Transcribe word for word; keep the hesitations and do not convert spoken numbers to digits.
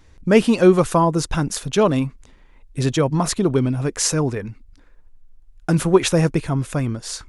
Making over father's pants for Johnny is a job muscular women have excelled in, and for which they have become famous.